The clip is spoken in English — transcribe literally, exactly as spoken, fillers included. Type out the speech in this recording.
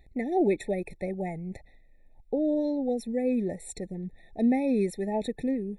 Now which way could they wend? All was rayless to them, a maze without a clue.